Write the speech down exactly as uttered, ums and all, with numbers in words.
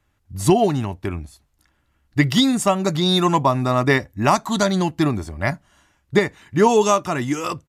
象に乗ってるんです。で銀さんが銀色のバンダナでラクダに乗ってるんですよね。で両側からゆっ